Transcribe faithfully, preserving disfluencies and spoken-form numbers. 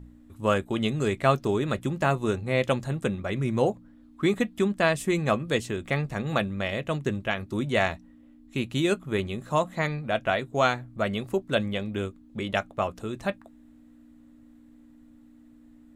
vời của những người cao tuổi mà chúng ta vừa nghe trong Thánh Vịnh bảy mươi mốt, khuyến khích chúng ta suy ngẫm về sự căng thẳng mạnh mẽ trong tình trạng tuổi già, khi ký ức về những khó khăn đã trải qua và những phúc lành nhận được bị đặt vào thử thách.